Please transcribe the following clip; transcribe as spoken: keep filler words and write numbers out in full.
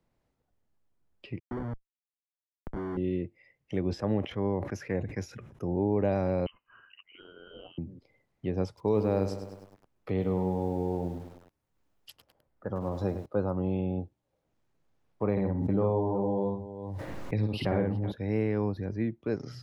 que que que le gusta mucho, pues, crear que estructuras y esas cosas, pero, pero no sé, pues a mí, por ejemplo, eso que ir a ver museos y así, pues